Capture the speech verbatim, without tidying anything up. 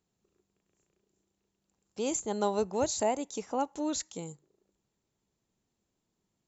песня новый год шарики хлопушки